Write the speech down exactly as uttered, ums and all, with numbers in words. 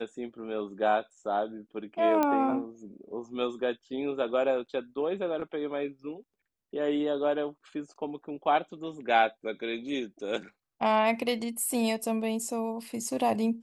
assim pros meus gatos, sabe? Porque ah. eu tenho os, os meus gatinhos, agora eu tinha dois, agora eu peguei mais um. E aí agora eu fiz como que um quarto dos gatos, acredita? Ah, acredito sim, eu também sou fissurada em